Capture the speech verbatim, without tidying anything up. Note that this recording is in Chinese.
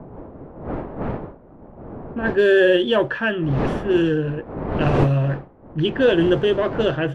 那个要看你是呃一个人的背包客还是